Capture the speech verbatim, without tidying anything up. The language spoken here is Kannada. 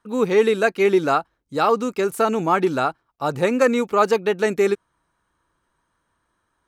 ಯಾರ್ಗೂ ಹೇಳಿಲ್ಲ ಕೇಳಿಲ್ಲ ಯಾವ್ದೂ ಕೆಲ್ಸನೂ ಮಾಡಿಲ್ಲ ಅದ್ಹೆಂಗ ನೀವ್ ಪ್ರಾಜೆಕ್ಟ್ ಡೆಡ್ಲೈನ್ ತೇಲಿ.